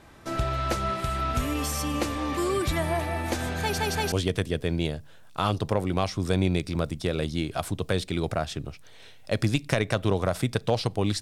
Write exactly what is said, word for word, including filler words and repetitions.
Ως για τέτοια ταινία, αν το πρόβλημά σου δεν είναι η κλιματική αλλαγή, αφού το παίζει και λίγο πράσινος. Επειδή καρικατουρογραφείται τόσο πολύ